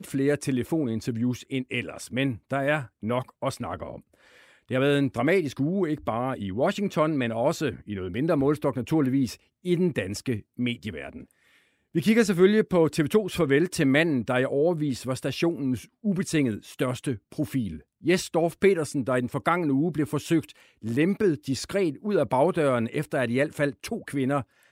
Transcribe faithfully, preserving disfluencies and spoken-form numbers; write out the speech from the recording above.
flere telefoninterviews end ellers, men der er nok at snakke om. Det har været en dramatisk uge, ikke bare i Washington, men også i noget mindre målestok naturligvis i den danske medieverden. Vi kigger selvfølgelig på T V to's farvel til manden, der i årevis var stationens ubetinget største profil. Jes Dorph Petersen, der i den forgangne uge blev forsøgt lempet diskret ud af bagdøren, efter at i hvert fald to kvinder